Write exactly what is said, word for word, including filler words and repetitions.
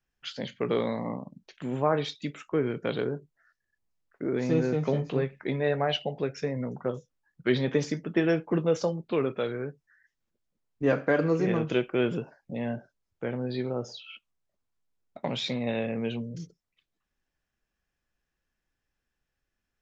tens para tipo, vários tipos de coisas, estás a ver? Que ainda, sim, sim, complexo, sim, sim. ainda é mais complexo ainda, um bocado. Depois ainda tens tipo, para ter a coordenação motora, estás a ver? E yeah, pernas e, e mãos. Outra coisa, yeah. Pernas e braços. Ah, mas sim, é mesmo.